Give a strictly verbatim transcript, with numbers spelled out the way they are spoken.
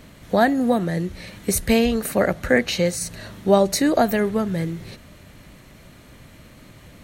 One woman is paying for a purchase while two other women